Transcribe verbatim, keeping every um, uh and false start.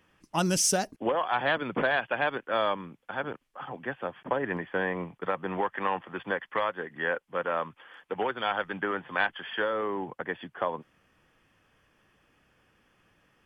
on this set? Well, I have in the past. I haven't. Um, I haven't. I don't guess I've played anything that I've been working on for this next project yet. But um, the boys and I have been doing some after show. I guess you'd call them